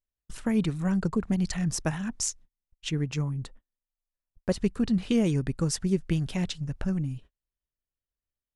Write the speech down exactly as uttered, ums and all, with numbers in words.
"Afraid you've rung a good many times, perhaps," she rejoined. "But we couldn't hear you because we've been catching the pony."